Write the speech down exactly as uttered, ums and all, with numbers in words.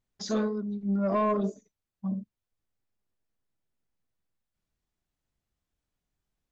مثلا اه